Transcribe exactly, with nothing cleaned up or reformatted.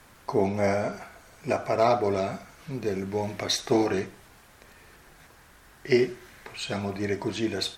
con eh, la parabola del buon pastore e, possiamo dire così, la